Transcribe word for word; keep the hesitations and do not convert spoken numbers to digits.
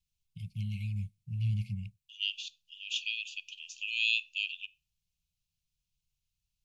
يكون اللعيبة الليلة كده.